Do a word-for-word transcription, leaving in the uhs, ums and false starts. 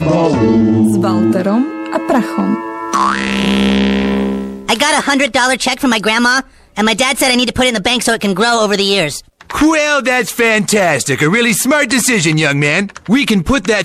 S Walterom a Prachom. I got a hundred dollar check from my grandma, and my dad said I need to put it in the bank so it can grow over the years. Well, that's fantastic. A really smart decision, young man. We can put that